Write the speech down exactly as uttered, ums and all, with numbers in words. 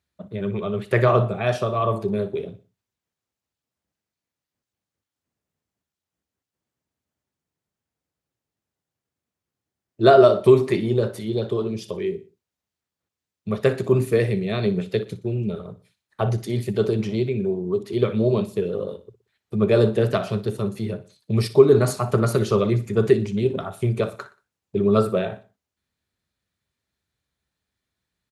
يعني انا محتاج اقعد معاه عشان اعرف دماغه يعني. لا لا، طول تقيله تقيله، تقل مش طبيعي. محتاج تكون فاهم يعني، محتاج تكون آه، حد تقيل في الداتا انجينيرنج، وتقيل عموما في في مجال الداتا عشان تفهم فيها. ومش كل الناس، حتى الناس اللي شغالين في داتا انجينير عارفين كافكا بالمناسبه يعني.